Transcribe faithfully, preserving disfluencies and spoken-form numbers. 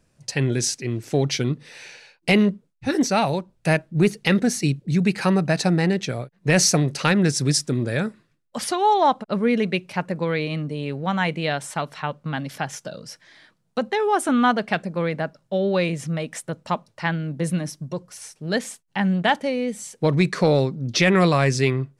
ten list in Fortune. And turns out that with empathy, you become a better manager. There's some timeless wisdom there. So all up, a really big category in the One Idea self-help manifestos. But there was another category that always makes the top ten business books list, and that is what we call generalizing